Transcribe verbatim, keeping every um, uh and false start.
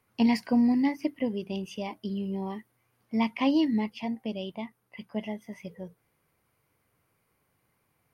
En las comunas de Providencia y Ñuñoa, la calle Marchant Pereira recuerda al sacerdote.